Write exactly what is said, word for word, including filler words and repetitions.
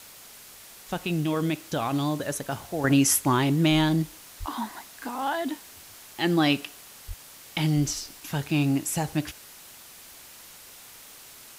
fucking Norm Macdonald as like a horny slime man. Oh my God. And like, and fucking Seth MacFarlane